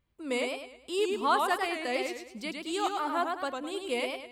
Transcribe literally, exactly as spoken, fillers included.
मे ई भऽ सकैत अछि जे कियो अहाँक पत्नीकेँ